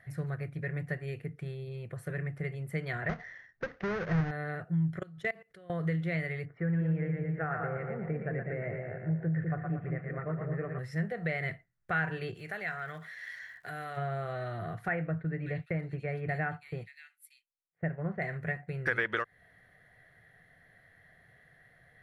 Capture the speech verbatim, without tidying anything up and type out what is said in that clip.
insomma, che ti permetta di, che ti possa permettere di insegnare, perché eh, un progetto del genere, lezioni registrate, con te sarebbe molto più fattibile, prima cosa il microfono si sente bene, parli italiano, eh, fai battute divertenti che ai ragazzi servono sempre, quindi... Sarebbero